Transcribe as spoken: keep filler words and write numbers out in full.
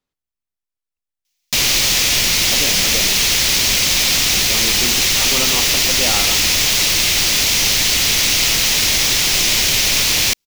Va bene, va bene. Possiamo mettere in gioco la nostra Beara.